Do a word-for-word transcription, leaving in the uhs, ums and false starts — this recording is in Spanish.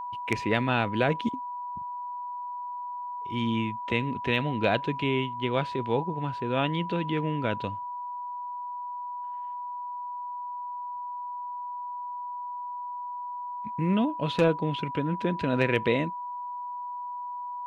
que se llama Blacky. Y ten- tenemos un gato que llegó hace poco, como hace dos añitos, llegó un gato. No, o sea, como sorprendentemente, no, de repente.